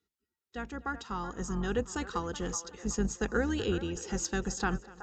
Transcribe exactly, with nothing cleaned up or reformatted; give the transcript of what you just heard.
Doctor Bartal is a noted psychologist who since the early eighties has focused on